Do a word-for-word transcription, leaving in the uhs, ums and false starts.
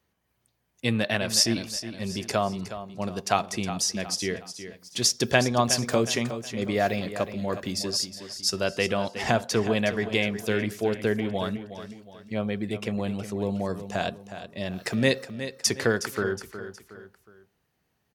in the N F C and become one of the top teams next year. Just depending on some coaching, maybe adding a couple more pieces so that they don't have to win every game thirty-four thirty-one. You know, maybe they can win with a little more of a pad and commit to Kirk for